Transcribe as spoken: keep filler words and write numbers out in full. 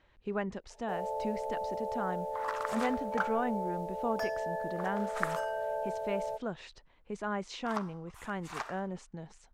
He went upstairs, two steps at a time, and entered the drawing room before Dixon could announce him, his face flushed, his eyes shining with kindly earnestness.